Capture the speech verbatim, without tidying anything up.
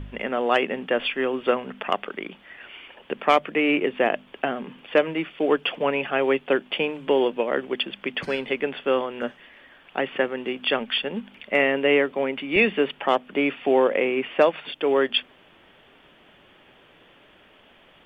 in a light industrial zone property. The property is at um, seventy-four twenty Highway thirteen Boulevard, which is between Higginsville and the I seventy junction. And they are going to use this property for a self-storage